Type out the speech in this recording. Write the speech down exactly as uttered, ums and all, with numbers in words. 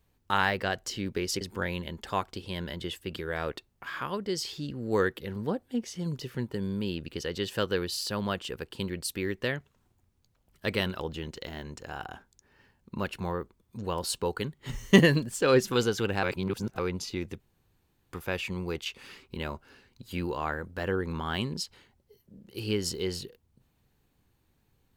I got to basically his brain and talk to him and just figure out how does he work and what makes him different than me, because I just felt there was so much of a kindred spirit there. Again, indulgent and uh, much more well-spoken. So I suppose that's what happened. I went into the profession which, you know, you are bettering minds. His is